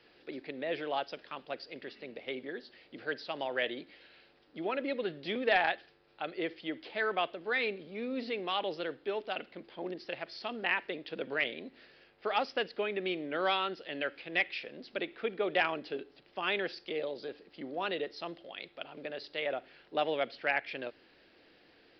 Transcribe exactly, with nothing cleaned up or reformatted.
but you can measure lots of complex, interesting behaviors. You've heard some already. You want to be able to do that um, if you care about the brain using models that are built out of components that have some mapping to the brain. For us, that's going to mean neurons and their connections, but it could go down to finer scales if, if you wanted at some point, but I'm going to stay at a level of abstraction of